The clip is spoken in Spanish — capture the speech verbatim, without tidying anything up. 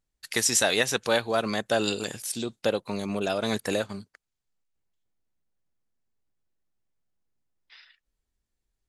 Que si sabías se puede jugar Metal Slug, pero con emulador en el teléfono.